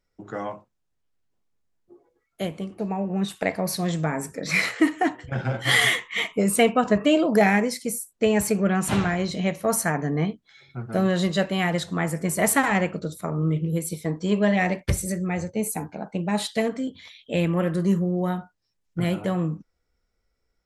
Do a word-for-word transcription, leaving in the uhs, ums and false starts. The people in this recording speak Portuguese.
Local. É, tem que tomar algumas precauções básicas. Isso é importante. Tem lugares que têm a segurança mais reforçada, né? Então, Uhum. a gente já tem áreas com mais atenção. Essa área que eu estou falando mesmo do Recife Antigo, ela é a área que precisa de mais atenção, porque ela tem bastante eh, morador de rua, né? Aham. Então,